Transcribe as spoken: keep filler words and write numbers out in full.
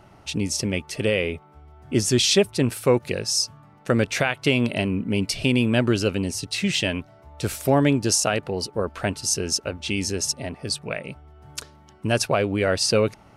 she needs to make today is the shift in focus from attracting and maintaining members of an institution to forming disciples or apprentices of Jesus and his way. And that's why we are so